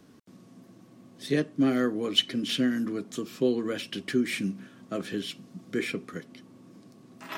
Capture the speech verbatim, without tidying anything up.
Thietmar was concerned with the full restitution of his bishopric.